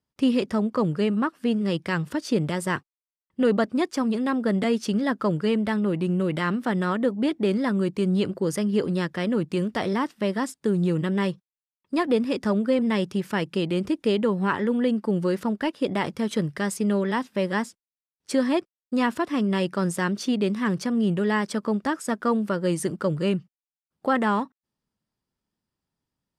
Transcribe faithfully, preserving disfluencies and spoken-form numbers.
thì hệ thống cổng game Markville ngày càng phát triển đa dạng. Nổi bật nhất trong những năm gần đây chính là cổng game đang nổi đình nổi đám và nó được biết đến là người tiền nhiệm của danh hiệu nhà cái nổi tiếng tại Las Vegas từ nhiều năm nay. Nhắc đến hệ thống game này thì phải kể đến thiết kế đồ họa lung linh cùng với phong cách hiện đại theo chuẩn Casino Las Vegas. Chưa hết, nhà phát hành này còn dám chi đến hàng trăm nghìn đô la cho công tác gia công và gầy dựng cổng game. Qua đó,